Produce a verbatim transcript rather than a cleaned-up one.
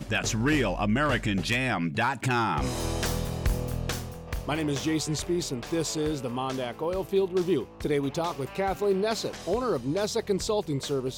That's real american jam dot com. My name is Jason Spiess, and this is the Mondak Oilfield Review. Today we talk with Kathleen Nessa, owner of Nessa Consulting Services